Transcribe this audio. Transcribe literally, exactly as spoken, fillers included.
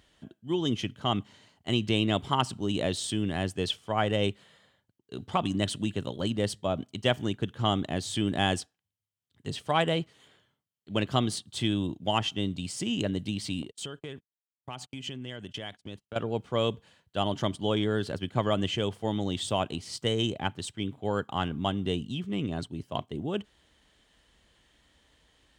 Ruling should come any day now, possibly as soon as this Friday, probably next week at the latest, but it definitely could come as soon as this Friday. When it comes to Washington, D C and the D C Circuit prosecution there, the Jack Smith federal probe, Donald Trump's lawyers, as we covered on the show, formally sought a stay at the Supreme Court on Monday evening, as we thought they would.